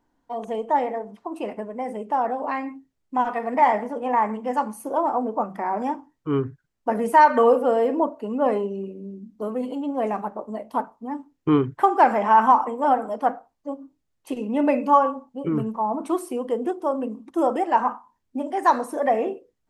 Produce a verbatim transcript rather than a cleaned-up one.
Ờ, giấy tờ là không chỉ là cái vấn đề giấy tờ đâu anh, mà cái vấn đề ví dụ như là những cái dòng sữa mà ông ấy quảng cáo nhé. Ừ. Bởi vì sao, đối với một cái người, đối với những người làm hoạt động nghệ thuật nhé, Ừ. không cần phải hà họ những người hoạt động nghệ thuật, chỉ như mình thôi, ví dụ Ừ. mình có một chút xíu kiến thức thôi, mình thừa biết là họ, những cái dòng sữa đấy